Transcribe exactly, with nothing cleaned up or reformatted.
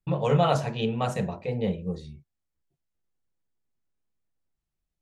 얼마나 자기 입맛에 맞겠냐 이거지.